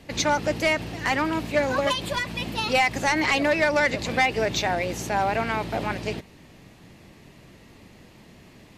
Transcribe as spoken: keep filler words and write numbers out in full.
A chocolate dip. I don't know if you're allergic. Okay, chocolate dip. Yeah, because I know you're allergic to regular cherries, so I don't know if I want to take.